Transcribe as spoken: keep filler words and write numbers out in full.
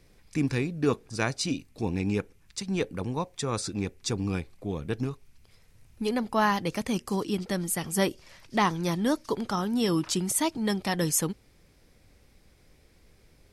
tìm thấy được giá trị của nghề nghiệp, trách nhiệm đóng góp cho sự nghiệp trồng người của đất nước. Những năm qua, để các thầy cô yên tâm giảng dạy, Đảng, Nhà nước cũng có nhiều chính sách nâng cao đời sống